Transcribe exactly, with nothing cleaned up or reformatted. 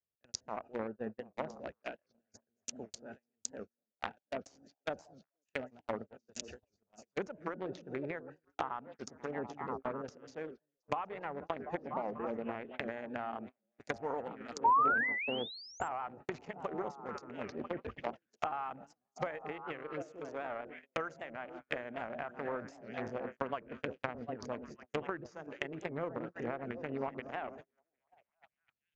in a spot where they've been blessed like that in a school setting. So uh, that's that's showing the heart of what this church is about. It's a privilege to be here. Um, it's a privilege to be a part of this. So Bobby and I were playing pickleball the other night, and um, because we're old enough, we're old. Um, we can't play real sports anymore. We play pickleball. Um, but it, you know, this was uh, Thursday night, and uh, afterwards, it was, uh, for like the fifth time, he was like, "Feel free to send anything over if you have anything you want me to have."